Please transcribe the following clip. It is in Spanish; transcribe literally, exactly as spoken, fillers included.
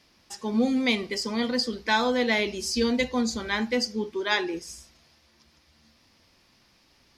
Comúnmente son el resultado de la elisión de consonantes guturales.